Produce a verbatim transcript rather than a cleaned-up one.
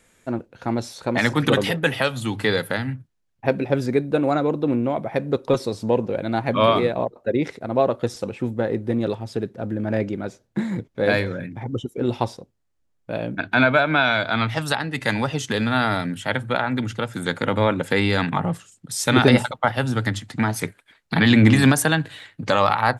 انا خمس خمس يعني ست كنت درجات بتحب الحفظ وكده، فاهم؟ بحب الحفظ جدا، وانا برضو من نوع بحب القصص برضو. يعني انا احب ايه اه. اقرا تاريخ، انا بقرا قصه بشوف بقى ايه الدنيا اللي حصلت قبل ما اجي مثلا. فاهم؟ ايوه ايوه. بحب اشوف ايه اللي حصل. فاهم؟ انا بقى ما انا الحفظ عندي كان وحش، لان انا مش عارف بقى عندي مشكله في الذاكره بقى ولا فيا، ما اعرفش، بس انا اي بتنسى. حاجه فيها حفظ ما كانش بتيجي معايا سكه. يعني الانجليزي مثلا، انت لو قعدت